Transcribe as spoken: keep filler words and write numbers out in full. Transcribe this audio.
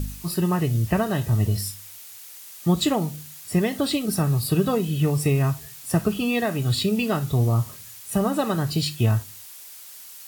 をするまでに至らないためです。もちろん、セメントシングさんの鋭い批評性や作品選びの審美眼等は、様々な知識や